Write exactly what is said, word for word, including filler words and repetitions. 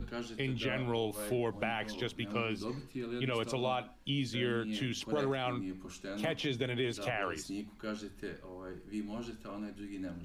in general for backs, just because, you know, it's a lot easier to spread around catches than it is carries.